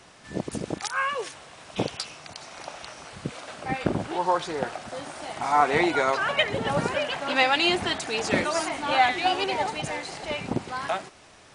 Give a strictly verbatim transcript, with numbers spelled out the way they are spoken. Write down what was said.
More horse here. Ah, there you go. You might want to use the tweezers. Yeah, do you want me to use the tweezers, Jake? Huh?